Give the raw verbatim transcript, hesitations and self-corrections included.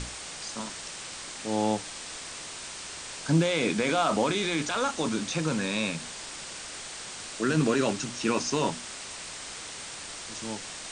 있어. 뭐, 근데 내가 머리를 잘랐거든, 최근에. 원래는 머리가 엄청 길었어. 그래서